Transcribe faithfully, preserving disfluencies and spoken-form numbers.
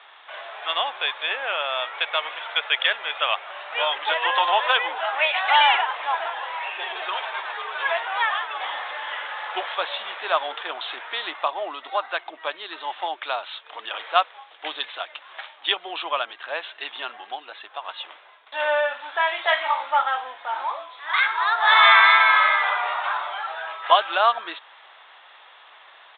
Non, non, ça a été euh, peut-être un peu plus stressé qu'elle, mais ça va. Bon, vous êtes content de rentrer, vous? Oui. Euh, non. Pour faciliter la rentrée en C P, les parents ont le droit d'accompagner les enfants en classe. Première étape, poser le sac. Dire bonjour à la maîtresse et vient le moment de la séparation. Je vous invite à dire au revoir à vos parents. Au revoir. Pas de larmes, mais...